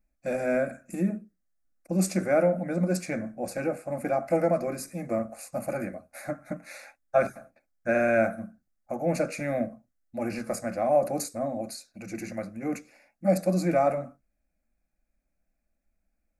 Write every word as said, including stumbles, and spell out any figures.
é, e todos tiveram o mesmo destino, ou seja, foram virar programadores em bancos na Faria Lima. É, alguns já tinham uma origem de classe média alta, outros não, outros de origem mais humilde, mas todos viraram